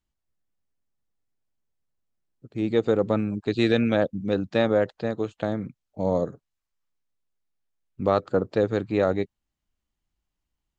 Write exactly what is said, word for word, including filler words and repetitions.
तो ठीक है, फिर अपन किसी दिन मैं मिलते हैं, बैठते हैं कुछ टाइम और बात करते हैं फिर कि आगे।